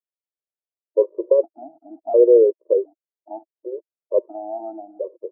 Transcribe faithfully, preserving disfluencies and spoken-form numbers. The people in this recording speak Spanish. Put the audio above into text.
Por su parte, el padre de Choi, ¿sí?